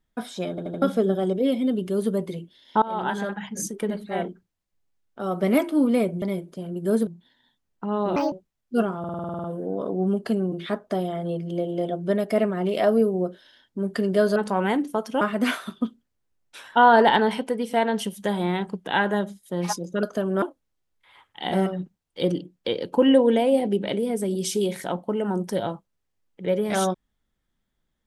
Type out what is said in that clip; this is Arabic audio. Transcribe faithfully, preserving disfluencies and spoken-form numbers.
معرفش يعني في الغالبية هنا بيتجوزوا بدري. اللي اه، انا مثلا بحس كده فعلا. اه بنات وولاد، بنات يعني بيتجوزوا اه. بسرعة، و- وممكن حتى يعني اللي اللي ربنا كرم عليه قوي وممكن يتجوز انا عمان فترة. واحدة. اه لا، انا الحتة دي فعلا شفتها، يعني انا كنت قاعدة في سلطنة. أكتر من واحدة. آه اه. ال... كل ولاية بيبقى ليها زي شيخ، او كل منطقة بيبقى ليها اه.